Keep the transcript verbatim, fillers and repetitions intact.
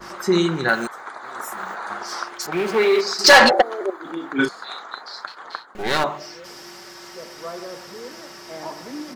스트림이라는 있습니다. 중세의 시작이라고 볼 수 있고요.